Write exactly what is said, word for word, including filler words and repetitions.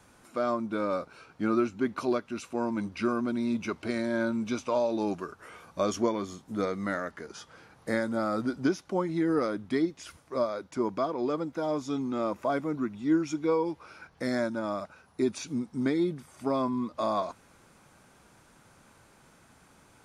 found, uh, you know, there's big collectors for them in Germany, Japan, just all over, as well as the Americas. And uh, th this point here uh, dates uh, to about eleven thousand five hundred years ago, and uh, it's made from uh,